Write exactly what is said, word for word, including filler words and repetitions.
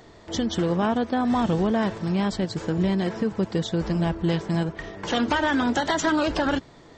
Üçünçüligi barada Marwol aýtynyň ýaşaýjysy bilen söhbet öşüdiňläp bilersiňiz. Şol baranynda da saňa öte bir